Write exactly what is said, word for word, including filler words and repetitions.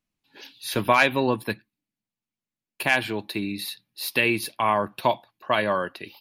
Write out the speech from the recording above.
Survival of the casualties stays our top priority.